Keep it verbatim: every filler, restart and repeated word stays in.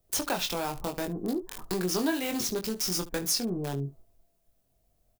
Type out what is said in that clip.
Zuckersteuer verwenden, um gesunde Lebensmittel zu subventionieren.